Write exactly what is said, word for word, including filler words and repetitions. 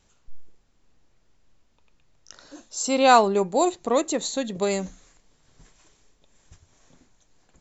сериал любовь против судьбы